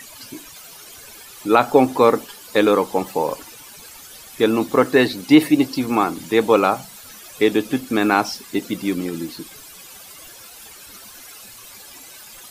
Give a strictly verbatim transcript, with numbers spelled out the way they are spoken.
la Concorde et l'Euroconfort. Qu'elle nous protège définitivement d'Ebola et de toute menace épidémiologique.